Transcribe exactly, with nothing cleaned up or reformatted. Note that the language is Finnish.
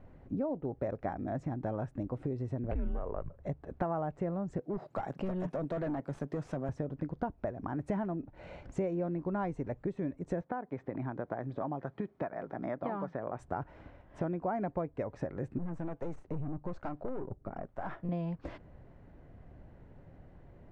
joutuu pelkäämään myös ihan tällaista niin kuin fyysisen väkivallan. Että tavallaan, että siellä on se uhka, että, että on todennäköistä, että jossain vaiheessa joudut niin kuin tappelemaan. Että sehän on, se ei ole niin kuin naisille. Kysyn, itse asiassa tarkistin ihan tätä esimerkiksi omalta tyttäreltäni, että Joo. onko sellaista. Se on niin kuin aina poikkeuksellista. Mä sanon, että ei, ei hän ole koskaan kuullutkaan. Että... Niin.